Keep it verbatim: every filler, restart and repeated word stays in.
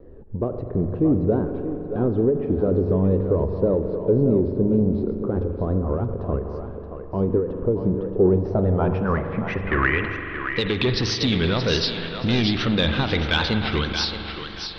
But to conclude that, as riches are desired for ourselves only as the means of gratifying our appetites, either at present or in some imaginary future period, they beget esteem in others merely from their having that influence.